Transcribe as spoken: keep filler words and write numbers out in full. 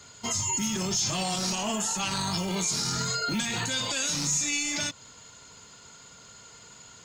piros haloffához megkötöm szívem.